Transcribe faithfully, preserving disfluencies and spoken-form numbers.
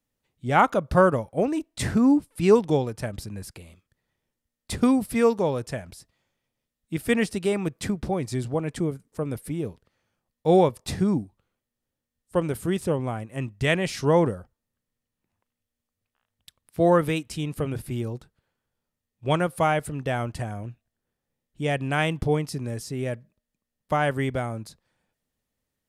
Jakob Poeltl, only two field goal attempts in this game. Two field goal attempts. He finished the game with two points. He was one or two of, from the field. zero of two from the free throw line. And Dennis Schroeder, four of eighteen from the field. one of five from downtown. He had nine points in this. He had five rebounds,